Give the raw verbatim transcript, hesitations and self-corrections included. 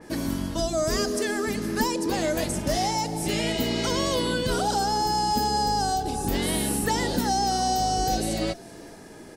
For after in faith we're expecting, oh Lord, send us.